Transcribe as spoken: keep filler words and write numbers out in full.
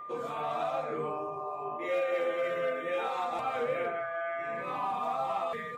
Saru